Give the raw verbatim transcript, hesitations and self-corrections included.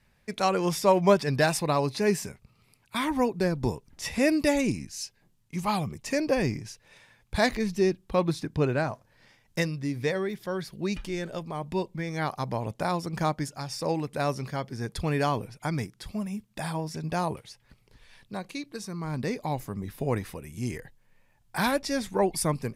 He thought it was so much, and that's what I was chasing. I wrote that book ten days. You follow me? ten days. Packaged it, published it, put it out. And the very first weekend of my book being out, I bought a thousand copies. I sold a thousand copies at twenty dollars. I made twenty thousand dollars. Now, keep this in mind. They offered me forty dollars for the year. I just wrote something